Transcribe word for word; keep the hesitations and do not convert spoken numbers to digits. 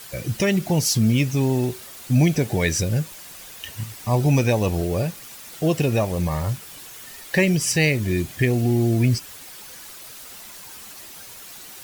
tenho consumido muita coisa, alguma dela boa, outra dela má. Quem me segue pelo Instagram